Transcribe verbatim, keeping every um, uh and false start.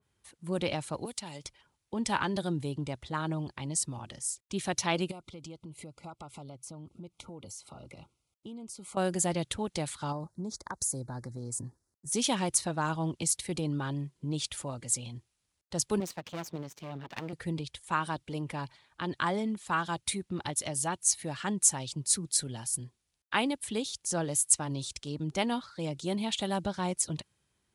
wurde er verurteilt, unter anderem wegen der Planung eines Mordes. Die Verteidiger plädierten für Körperverletzung mit Todesfolge. Ihnen zufolge sei der Tod der Frau nicht absehbar gewesen. Sicherheitsverwahrung ist für den Mann nicht vorgesehen. Das Bundesverkehrsministerium hat angekündigt, Fahrradblinker an allen Fahrradtypen als Ersatz für Handzeichen zuzulassen. Eine Pflicht soll es zwar nicht geben, dennoch reagieren Hersteller bereits und